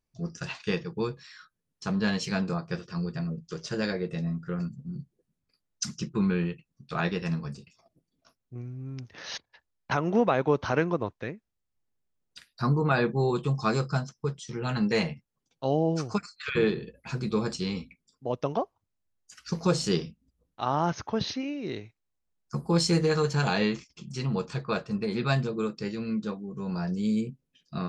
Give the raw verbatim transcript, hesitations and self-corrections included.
것도 하게 되고 잠자는 시간도 아껴서 당구장을 또 찾아가게 되는 그런 기쁨을 또 알게 되는 거지. 음, 당구 말고 다른 건 어때? 당구 말고 좀 과격한 스포츠를 하는데 오, 스쿼시를 하기도 하지. 뭐 어떤 거? 스쿼시. 아, 스쿼시. 스쿼시에 대해서 잘 알지는 못할 것 같은데 일반적으로 대중적으로 많이 어,